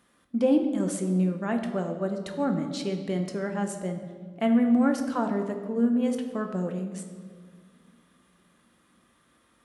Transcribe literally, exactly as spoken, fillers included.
Dame Ilse knew right well what a torment she had been to her husband, and remorse caught her the gloomiest forebodings.